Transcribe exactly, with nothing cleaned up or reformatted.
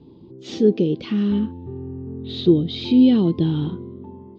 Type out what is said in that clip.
赐给他所需要的